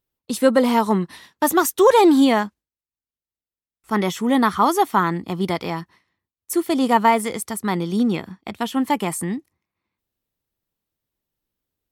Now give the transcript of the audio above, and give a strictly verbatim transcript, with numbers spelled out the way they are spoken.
Ich wirbel herum. Was machst du denn hier? Von der Schule nach Hause fahren, erwidert er. Zufälligerweise ist das meine Linie. Etwa schon vergessen?